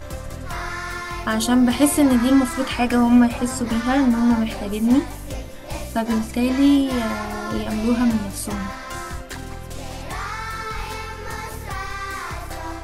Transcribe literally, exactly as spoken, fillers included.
عشان بحس ان دي المفروض حاجة هما يحسوا بيها ان هما محتاجيني، فبالتالي يعملوها من نفسهم.